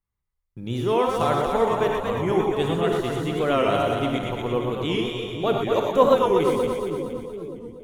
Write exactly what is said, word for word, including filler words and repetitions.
নিজৰ স্বাৰ্থৰ বাবে ধৰ্মীয় উত্তেজনাৰ সৃষ্টি কৰা ৰাজনীতিবিদসকলৰ প্ৰতি মই বিৰক্ত হৈ পৰিছোঁ।